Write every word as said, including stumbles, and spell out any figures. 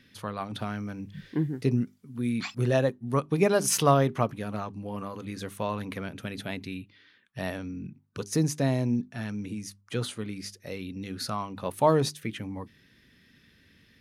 for a long time, and mm-hmm. didn't we we let it we get let it slide probably on album one. All the Leaves Are Falling came out in twenty twenty, um but since then um he's just released a new song called Forest featuring Morgan